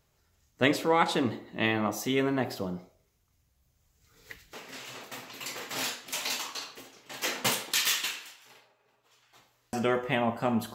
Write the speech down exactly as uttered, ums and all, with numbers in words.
Thanks for watching, and I'll see you in the next one. The door panel comes